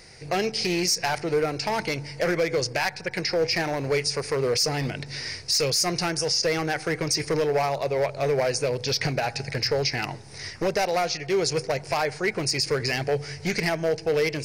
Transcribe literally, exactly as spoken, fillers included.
unkeys after they're done talking, everybody goes back to the control channel and waits for further assignment. So sometimes they'll stay on that frequency for a little while, other, otherwise they'll just come back to the control channel. And what that allows you to do is with like five frequencies, for example, you can have multiple agents